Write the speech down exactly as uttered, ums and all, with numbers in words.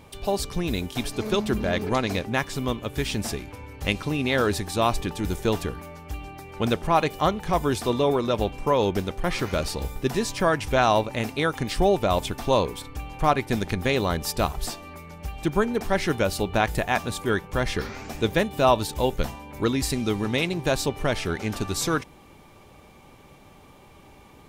Pulse cleaning keeps the filter bag running at maximum efficiency, and clean air is exhausted through the filter. When the product uncovers the lower level probe in the pressure vessel, the discharge valve and air control valves are closed. Product in the convey line stops. To bring the pressure vessel back to atmospheric pressure, the vent valve is open, releasing the remaining vessel pressure into the surge.